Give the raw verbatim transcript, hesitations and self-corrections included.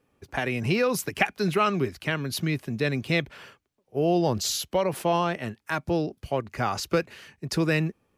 with Paddy and Heels, The Captain's Run with Cameron Smith and Dennon Kemp, all on Spotify and Apple Podcasts. But until then,